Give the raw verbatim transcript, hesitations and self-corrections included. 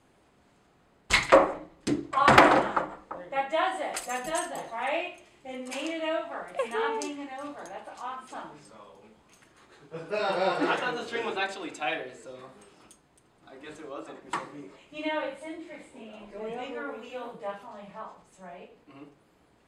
Awesome. That does it. That does it, right? It made it over. It's not hanging over. That's awesome. I thought the string was actually tighter, so I guess it wasn't. You know, it's interesting. The bigger wheel definitely helps, right? Mm-hmm.